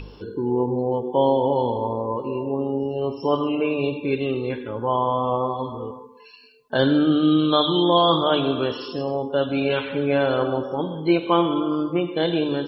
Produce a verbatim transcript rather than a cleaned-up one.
وهو قائم يصلي في المحراب أن الله يبشرك بيحيى مصدقا بكلمة